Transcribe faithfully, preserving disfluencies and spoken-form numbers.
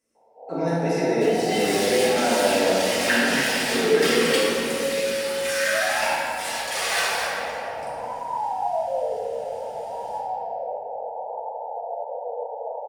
Como una especie de, de reja así, eh,